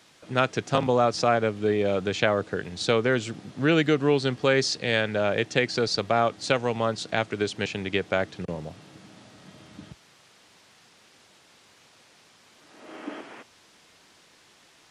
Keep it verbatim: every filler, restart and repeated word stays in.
not to tumble outside of the uh, the shower curtain. So there's really good rules in place, and uh, it takes us about several months after this mission to get back to normal.